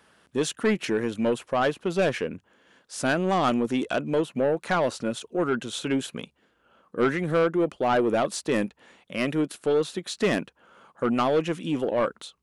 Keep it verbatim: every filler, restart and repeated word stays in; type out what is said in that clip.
This creature, his most prized possession, San Lan with the utmost moral callousness ordered to seduce me, urging her to apply without stint, and to its fullest extent, her knowledge of evil arts.